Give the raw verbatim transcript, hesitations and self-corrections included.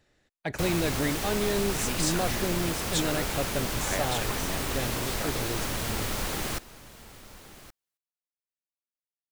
I clean the green onions, mushrooms, and then I cut them to size. Again,